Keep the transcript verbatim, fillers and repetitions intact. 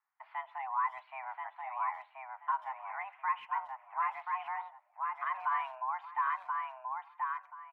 essentially a wide receiver for two years. Of the three freshmen, wide receivers, I'm buying more stock, buying more stock.